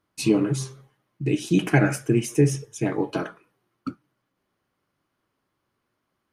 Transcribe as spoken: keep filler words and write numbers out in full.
Las ediciones de "Jícaras tristes" se agotaron.